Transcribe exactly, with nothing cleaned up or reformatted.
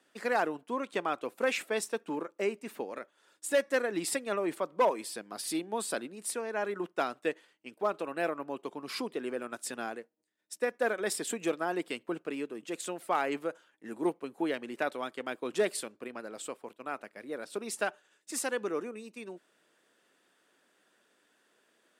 di creare un tour chiamato Fresh Fest Tour ottantaquattro. Stetter li segnalò i Fat Boys, ma Simmons all'inizio era riluttante, in quanto non erano molto conosciuti a livello nazionale. Stetter lesse sui giornali che in quel periodo i Jackson cinque, il gruppo in cui ha militato anche Michael Jackson prima della sua fortunata carriera solista, si sarebbero riuniti in un